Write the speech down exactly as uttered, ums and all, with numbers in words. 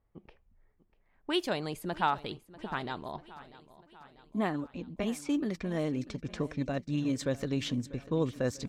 We join Lisa McCarthy to find out more. Now, it may seem a little early to be talking about New Year's resolutions before the first of